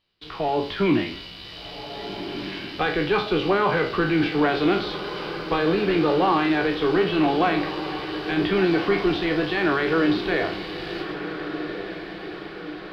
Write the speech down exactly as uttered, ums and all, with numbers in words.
called tuning. I could just as well have produced resonance by leaving the line at its original length and tuning the frequency of the generator instead.